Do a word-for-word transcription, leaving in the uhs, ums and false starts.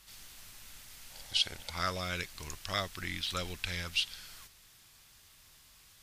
I said highlight it, go to properties, level tabs,